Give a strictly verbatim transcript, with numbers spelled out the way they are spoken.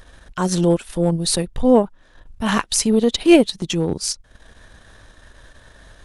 As Lord Fawn was so poor, perhaps he would adhere to the jewels.